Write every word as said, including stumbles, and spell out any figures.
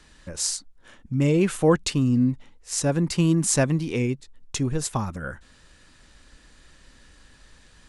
May fourteenth, seventeen seventy-eight, to his father.